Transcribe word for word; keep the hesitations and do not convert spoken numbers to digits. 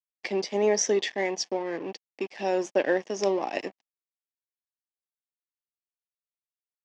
continuously transformed because the earth is alive.